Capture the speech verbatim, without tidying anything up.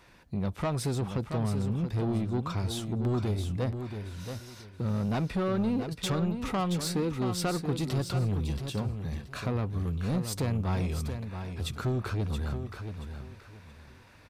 그러니까 프랑스에서 활동하는 배우이고 가수고 모델인데 어, 남편이 전 프랑스의 그 사르코지 대통령이었죠. 네, 칼라 브루니의 Stand By You는 아주 그윽하게 노래합니다.